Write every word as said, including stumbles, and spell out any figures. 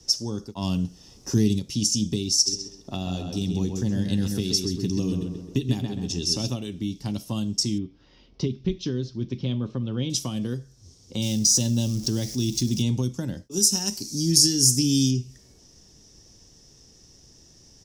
work on creating a P C-based uh, Game Boy printer interface where you could load bitmap images. So I thought it would be kind of fun to take pictures with the camera from the rangefinder and send them directly to the Game Boy printer. This hack uses the